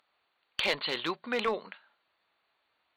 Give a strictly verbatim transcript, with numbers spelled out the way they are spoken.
Cantalupmelon